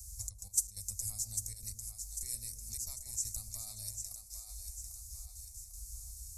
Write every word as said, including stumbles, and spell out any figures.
sähköpostia, että tehdään sellainen pieni, pieni lisäkurssi tämän päälle, että